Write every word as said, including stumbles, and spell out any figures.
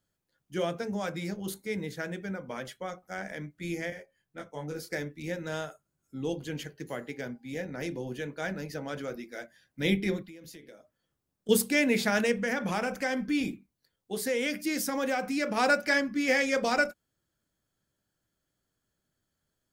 जो आतंकवादी है उसके निशाने पे ना भाजपा का एमपी है, ना कांग्रेस का एमपी है, ना लोक जनशक्ति पार्टी का एमपी है, ना ही बहुजन का है, ना ही समाजवादी का है, ना ही टीएमसी का। उसके निशाने पे है भारत का एमपी। उसे एक चीज समझ आती है, भारत का एमपी है ये, भारत